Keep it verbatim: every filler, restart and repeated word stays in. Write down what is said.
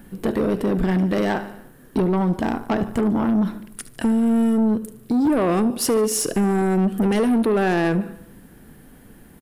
Ajattelijoita ja brändejä, joilla on tämä ajattelumaailma? Ähm, joo, siis ähm, meillähän tulee